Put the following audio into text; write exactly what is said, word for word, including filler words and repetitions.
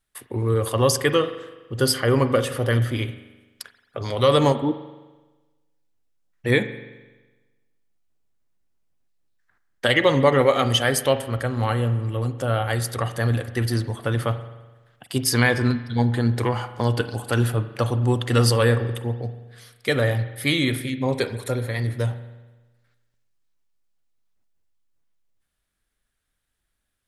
وخلاص كده، وتصحى يومك بقى تشوف هتعمل فيه ايه. الموضوع ده موجود. ايه؟ تقريبا بره بقى، مش عايز تقعد في مكان معين. لو انت عايز تروح تعمل اكتيفيتيز مختلفة، اكيد سمعت ان انت ممكن تروح مناطق مختلفة، بتاخد بوت كده صغير وتروحوا كده. يعني في في مناطق مختلفة يعني في ده.